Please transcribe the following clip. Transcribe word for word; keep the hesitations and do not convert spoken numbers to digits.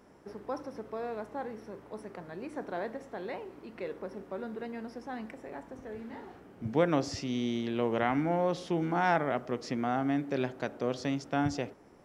El presupuesto se puede gastar y se, o se canaliza a través de esta ley y que pues el pueblo hondureño no se sabe en qué se gasta este dinero. Bueno, si logramos sumar aproximadamente las catorce instancias